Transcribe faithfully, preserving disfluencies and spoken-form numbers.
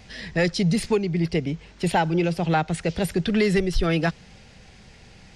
ci disponibilité bi ci saa bu ñu la soxlaa parce que presque toutes les émissions yi nga